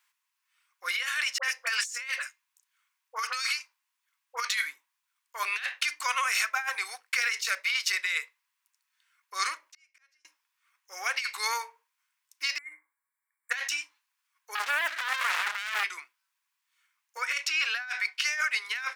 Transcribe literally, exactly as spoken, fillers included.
o yahri caggal seeɗa o ɗogi o diwi o ŋakki kono e heɓaani wukkere cabiije ɗe o rutti kadi o waɗi goo ɗiɗi tati o heɓaani ɗum o etii laabi keewɗi ñaam